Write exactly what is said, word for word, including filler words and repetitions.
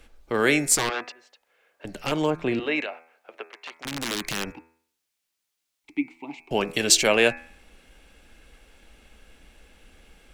marine scientist, and unlikely leader of the Protect Ningaloo campaign. Big flashpoint in Australia